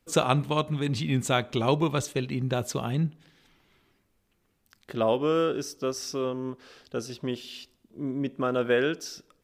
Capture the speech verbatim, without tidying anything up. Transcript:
zu antworten, wenn ich Ihnen sage Glaube? Was fällt Ihnen dazu ein? Glaube ist, dass, dass ich mich mit meiner Welt